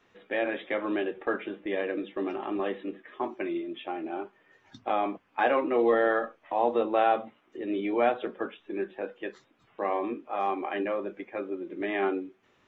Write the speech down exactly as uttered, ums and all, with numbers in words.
the Spanish government had purchased the items from an unlicensed company in China. Um, I don't know where all the labs in the U S are purchasing their test kits from. Um, I know that because of the demand,